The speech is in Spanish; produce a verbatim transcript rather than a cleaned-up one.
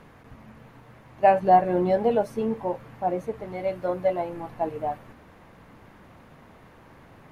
Tras la reunión de los cinco, parece tener el don de la inmortalidad.